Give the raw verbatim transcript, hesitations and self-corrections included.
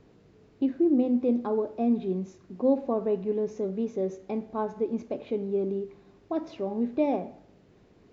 if we maintain our engines go for regular services and pass the inspection yearly what's wrong with that